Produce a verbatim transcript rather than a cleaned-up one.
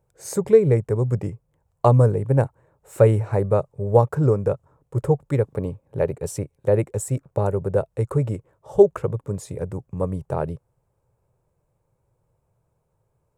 ꯁꯨꯛꯂꯩ ꯂꯩꯇꯕꯕꯨꯗꯤ ꯑꯃ ꯂꯩꯕꯅ ꯐꯩ ꯍꯥꯏꯕ ꯋꯥꯈꯜꯂꯣꯟꯗ ꯄꯨꯊꯣꯛꯄꯤꯔꯛꯄꯅꯤ ꯂꯥꯏꯔꯤꯛ ꯑꯁꯤ ꯂꯥꯏꯔꯤꯛ ꯑꯁꯤ ꯄꯥꯔꯨꯕꯗ ꯑꯩꯈꯣꯏꯒꯤ ꯍꯧꯈ꯭ꯔꯕ ꯄꯨꯟꯁꯤ ꯑꯗꯨ ꯃꯃꯤ ꯇꯥꯔꯤ꯫